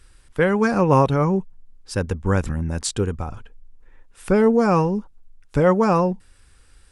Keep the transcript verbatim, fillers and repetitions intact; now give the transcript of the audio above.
"Farewell, Otto," said the brethren that stood about. "Farewell, farewell."